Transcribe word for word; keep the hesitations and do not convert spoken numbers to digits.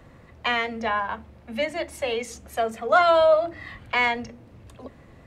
and uh, Visit says, says hello, and